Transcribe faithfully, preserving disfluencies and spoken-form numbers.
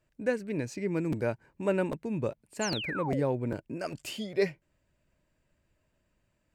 ꯗꯁꯠꯕꯤꯟ ꯑꯁꯤꯒꯤ ꯃꯅꯨꯡꯗ ꯃꯅꯝ ꯑꯄꯨꯝꯕ ꯆꯥꯅ-ꯊꯛꯅꯕ ꯌꯥꯎꯕꯅ ꯅꯝꯊꯤꯔꯦ꯫